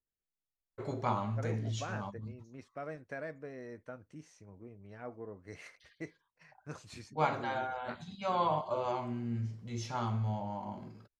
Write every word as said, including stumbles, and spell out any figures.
Preoccupante, preoccupante, diciamo. mi, mi spaventerebbe tantissimo, quindi mi auguro che, che non ci si trovi Guarda, io ehm, diciamo